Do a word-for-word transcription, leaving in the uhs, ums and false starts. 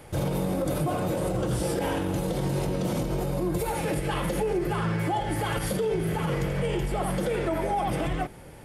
Weapons not food, not homes, not shoes, not needs, just feed the war.